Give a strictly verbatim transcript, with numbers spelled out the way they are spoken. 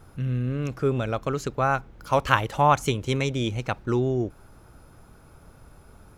อืมคือเหมือนเราก็รู้สึกว่าเขาถ่ายทอดสิ่งที่ไม่ดีให้กับลูก